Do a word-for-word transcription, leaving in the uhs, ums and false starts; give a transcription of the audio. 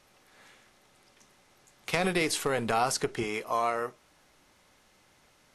Candidates for endoscopy are